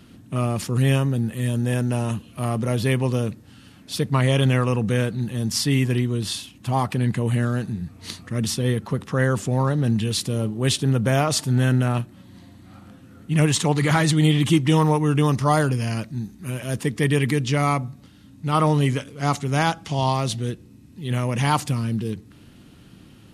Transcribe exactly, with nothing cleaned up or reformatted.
uh, for him, and and then uh, uh, but I was able to stick my head in there a little bit and, and see that he was talking incoherent, and tried to say a quick prayer for him and just uh, wished him the best, and then uh, you know just told the guys we needed to keep doing what we were doing prior to that, and I think they did a good job, not only after that pause, but you know at halftime to